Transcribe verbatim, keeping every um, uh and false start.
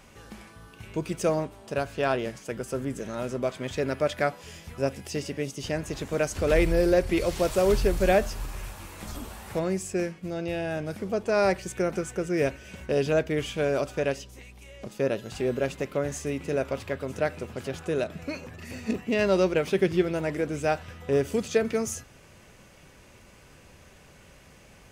Póki co trafiali, jak z tego co widzę, no ale zobaczmy, jeszcze jedna paczka za te trzydzieści pięć tysięcy, czy po raz kolejny lepiej opłacało się brać końsy? No nie, no chyba tak, wszystko na to wskazuje, że lepiej już otwierać, otwierać, właściwie brać te końsy i tyle, paczka kontraktów, chociaż tyle. Nie, no dobra, przechodzimy na nagrody za Food Champions.